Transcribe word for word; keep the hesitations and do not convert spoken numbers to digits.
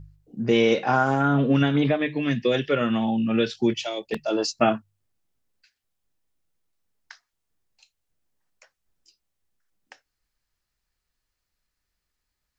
De, ah, una amiga me comentó él, pero no, no lo he escuchado. ¿Qué tal está?